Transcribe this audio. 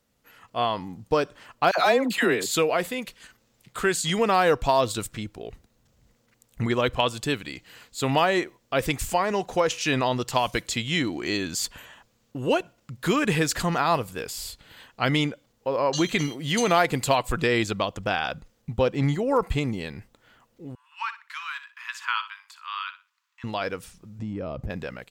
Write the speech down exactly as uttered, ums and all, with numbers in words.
Um, but I, I am curious. So I think, Chris, you and I are positive people. We like positivity. So my, I think, final question on the topic to you is, what good has come out of this? I mean, uh, we can, you and I can talk for days about the bad, but in your opinion, what good has happened uh, in light of the uh, pandemic?